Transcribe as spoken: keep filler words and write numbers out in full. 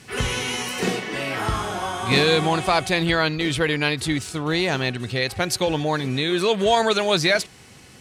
Good morning, five ten here on News Radio ninety-two point three. I'm Andrew McKay. It's Pensacola Morning News. A little warmer than it was yesterday.